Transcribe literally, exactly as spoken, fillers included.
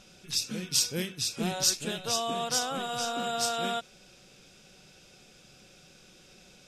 هر که دارد